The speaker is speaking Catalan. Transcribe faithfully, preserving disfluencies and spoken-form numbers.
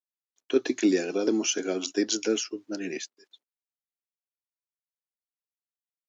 Tot i que li agrada mossegar els dits dels submarinistes.